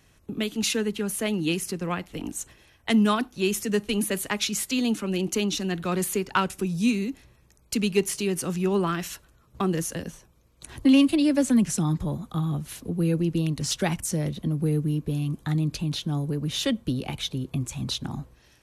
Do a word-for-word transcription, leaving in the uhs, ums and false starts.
making sure that you're saying yes to the right things and not yes to the things that's actually stealing from the intention that God has set out for you to be good stewards of your life on this earth. Nalene, can you give us an example of where we're being distracted and where we're being unintentional, where we should be actually intentional?